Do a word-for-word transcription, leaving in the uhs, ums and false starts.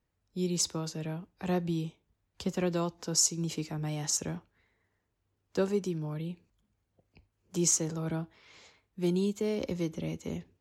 Gli risposero: Rabbi, che tradotto significa maestro. Dove dimori? Disse loro: Venite e vedrete.